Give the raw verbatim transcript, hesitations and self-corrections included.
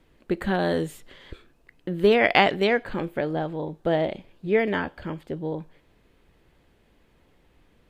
because they're at their comfort level, but you're not comfortable.